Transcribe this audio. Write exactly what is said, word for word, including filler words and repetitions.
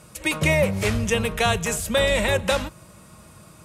के इंजन का जिसमें है दम।